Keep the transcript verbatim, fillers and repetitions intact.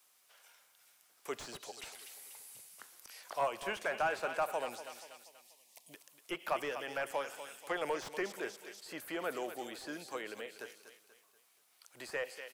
på et tidspunkt. Og i Tyskland, der er sådan, der får man ikke graveret, men man får på en eller anden måde stemplet sit firmalogo i siden på elementet. Og de sagde,